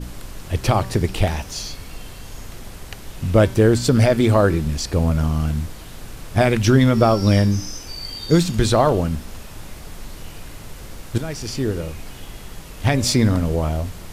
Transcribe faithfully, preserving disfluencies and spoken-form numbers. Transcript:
I talk to the cats. But there's some heavy-heartedness going on. I had a dream about Lynn. It was a bizarre one. It was nice to see her, though. Hadn't seen her in a while.